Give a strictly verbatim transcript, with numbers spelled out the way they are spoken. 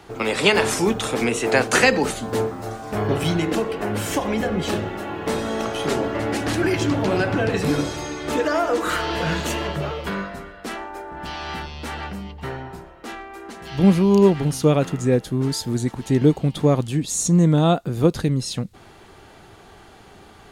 On n'est rien à foutre, mais c'est un très beau film. On vit une époque formidable, Michel. Absolument. Tous les jours, on en a plein les yeux. C'est là. Bonjour, bonsoir à toutes et à tous. Vous écoutez Le Comptoir du Cinéma, votre émission